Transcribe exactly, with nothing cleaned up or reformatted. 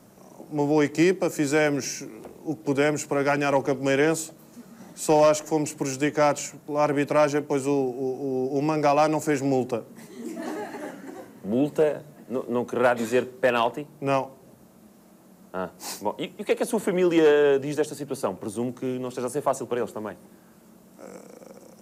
uma boa equipa, fizemos o que pudemos para ganhar ao Campo Meirense. Só acho que fomos prejudicados pela arbitragem, pois o, o, o Mangalá não fez multa. Multa? Não, não quererá dizer penalti? Não. Ah, bom. E, e o que é que a sua família diz desta situação? Presumo que não esteja a ser fácil para eles também.